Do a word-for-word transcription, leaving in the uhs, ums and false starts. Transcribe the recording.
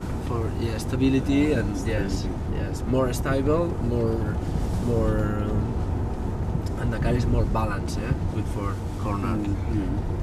For yeah, stability and stability. yes, yes, more stable, more, more, um, and the car is more balanced, yeah, good for corner. Mm-hmm.